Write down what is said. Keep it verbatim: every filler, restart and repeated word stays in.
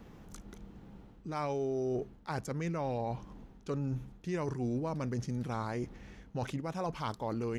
เราอาจจะไม่รอจนที่เรารู้ว่ามันเป็นชิ้นร้ายหมอคิดว่าถ้าเราผ่าก่อนเลย